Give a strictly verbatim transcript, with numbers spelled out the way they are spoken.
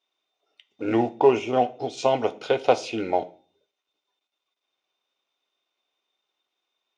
Nous causions ensemble très facilement.